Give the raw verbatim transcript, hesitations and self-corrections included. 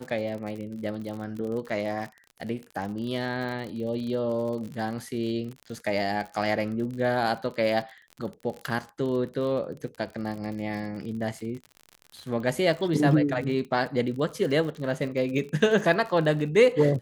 kayak mainin zaman-zaman dulu kayak tadi Tamiya, yoyo, gangsing, terus kayak kelereng juga atau kayak gepok kartu itu itu kenangan yang indah sih. Semoga sih aku bisa balik lagi pak jadi bocil ya buat ngerasain kayak gitu karena kalau udah gede yeah.